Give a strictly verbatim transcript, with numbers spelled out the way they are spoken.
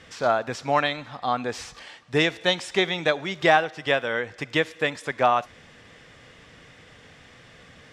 Uh, this morning on this day of Thanksgiving that we gather together to give thanks to God.